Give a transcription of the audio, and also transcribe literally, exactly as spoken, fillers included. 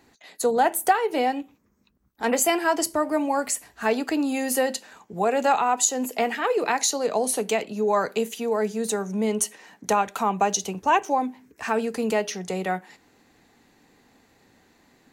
So let's dive in, understand how this program works, how you can use it, what are the options, and how you actually also get your, if you are a user of mint dot com budgeting platform, how you can get your data